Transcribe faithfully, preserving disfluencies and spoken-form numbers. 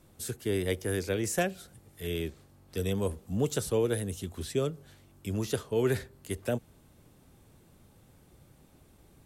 Eso es que hay que realizar. Eh, tenemos muchas obras en ejecución y muchas obras que están